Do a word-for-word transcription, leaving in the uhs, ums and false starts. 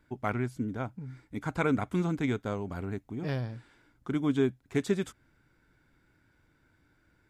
말을 했습니다. 음. 카타르는 나쁜 선택이었다고 말을 했고요. 네. 그리고 이제 개최지